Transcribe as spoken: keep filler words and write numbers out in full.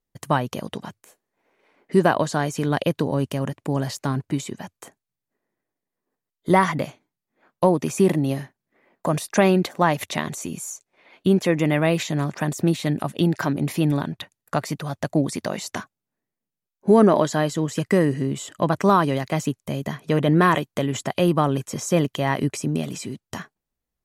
vaikeutuvat. Hyväosaisilla etuoikeudet puolestaan pysyvät. Lähde, Outi Sirniö, Constrained Life Chances, Intergenerational Transmission of Income in Finland, kaksituhattakuusitoista. Huono-osaisuus ja köyhyys ovat laajoja käsitteitä, joiden määrittelystä ei vallitse selkeää yksimielisyyttä.